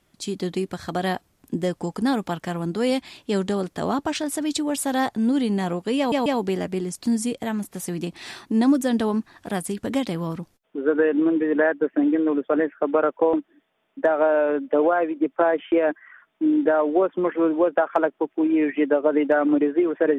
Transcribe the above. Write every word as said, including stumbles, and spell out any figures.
چې د دوی په خبره د کوکنارو پر کروندو یو ډول توا پاشل سوي چې ورسره نوري ناروغي او بیلابیل ستونزې رامنځته سوي دي. نمو ځندوم راځي په ګټه وورو. زه د هلمند ولایت د سنګین د ولسوالۍ خبره کوم. دغه دواوی د پاشیا دا اوس موږ اوس د خلک په پوهېږي دغه د مریضي سره